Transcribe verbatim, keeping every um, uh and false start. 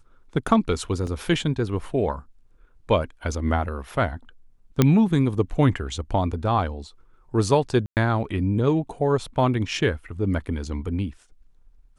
The compass was as efficient as before, but, as a matter of fact, the moving of the pointers upon the dials resulted now in no corresponding shift of the mechanism beneath.